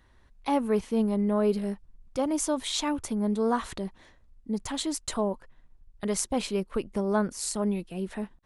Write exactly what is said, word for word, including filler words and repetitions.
Everything annoyed her. Denisov's shouting and laughter, Natasha's talk, and especially a quick glance Sonia gave her.